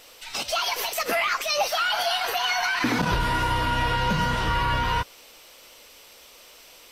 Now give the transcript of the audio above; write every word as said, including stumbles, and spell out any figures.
Can you fix a broken? Can you feel it?